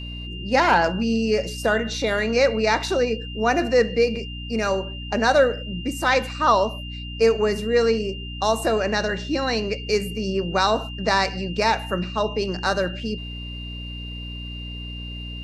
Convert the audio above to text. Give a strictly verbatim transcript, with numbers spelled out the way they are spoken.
yeah, we started sharing it. We actually, one of the big, you know, another, besides health, it was really also another healing is the wealth that you get from helping other people.